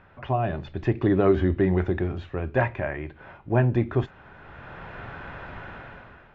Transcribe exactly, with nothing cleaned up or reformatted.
clients, particularly those who've been with us for a decade, when did customers